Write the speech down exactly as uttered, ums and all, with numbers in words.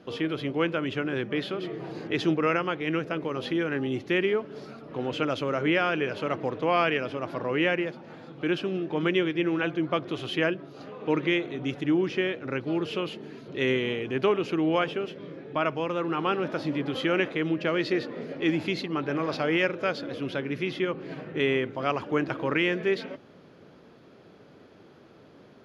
doscientos cincuenta millones de pesos. Es un programa que no es tan conocido en el Ministerio, como son las obras viales, las obras portuarias, las obras ferroviarias, pero es un convenio que tiene un alto impacto social porque distribuye recursos eh, de todos los uruguayos para poder dar una mano a estas instituciones que muchas veces es difícil mantenerlas abiertas, es un sacrificio eh, pagar las cuentas corrientes.